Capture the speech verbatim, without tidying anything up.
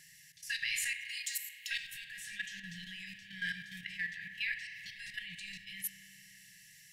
So basically, just don't focus so much on the volume um, on the hair down here. What we want to do is